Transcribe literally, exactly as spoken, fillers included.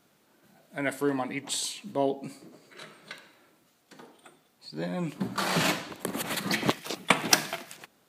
enough room on each bolt. So then